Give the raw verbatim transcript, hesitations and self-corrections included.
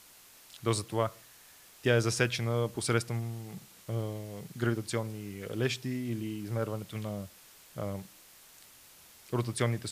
До за това тя е засечена посредством а, гравитационни лещи или измерването на а, ротационните